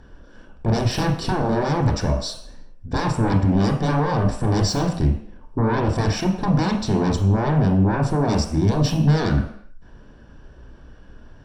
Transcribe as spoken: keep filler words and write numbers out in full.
But I shall kill our albatross. Therefore do not be alarmed for my safety, or if I should come back to you as warm and woeful as the ancient man.